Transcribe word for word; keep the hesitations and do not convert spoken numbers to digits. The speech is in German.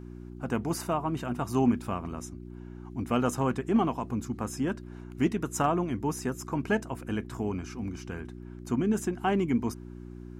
hat der Busfahrer mich einfach so mitfahren lassen. Und weil das heute immer noch ab und zu passiert, wird die Bezahlung im Bus jetzt komplett auf elektronisch umgestellt. Zumindest in einigen Bussen.